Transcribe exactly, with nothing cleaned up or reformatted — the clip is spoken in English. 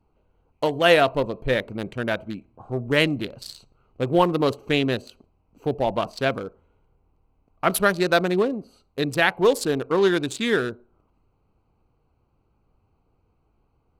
a layup of a pick and then turned out to be horrendous. Like one of the most famous football busts ever. I'm surprised he had that many wins. And Zach Wilson, earlier this year,